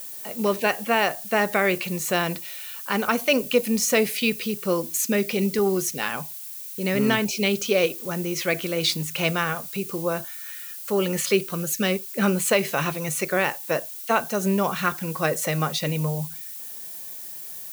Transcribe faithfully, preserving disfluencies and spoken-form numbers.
Well, they're, they're, they're very concerned. And I think given so few people smoke indoors now, you know, in mm. nineteen eighty-eight, when these regulations came out, people were falling asleep on the smoke on the sofa having a cigarette. But that does not happen quite so much anymore.